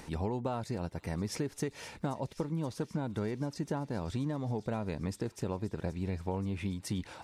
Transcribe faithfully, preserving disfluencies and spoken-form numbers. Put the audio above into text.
holubáři, ale také myslivci. No a od prvního srpna do třicátého prvního října mohou právě myslivci lovit v revírech volně žijící